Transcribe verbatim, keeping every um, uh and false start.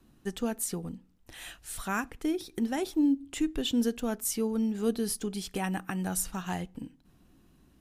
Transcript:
Situation. Frag dich, in welchen typischen Situationen würdest du dich gerne anders verhalten?